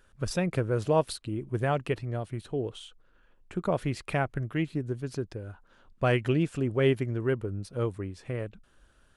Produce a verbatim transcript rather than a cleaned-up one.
Vasenka Veslovsky, without getting off his horse, took off his cap and greeted the visitor by gleefully waving the ribbons over his head.